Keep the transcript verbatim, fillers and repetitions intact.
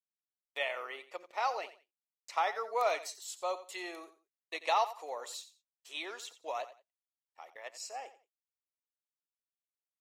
very compelling. Tiger Woods spoke to the golf course. Here's what Tiger had to say.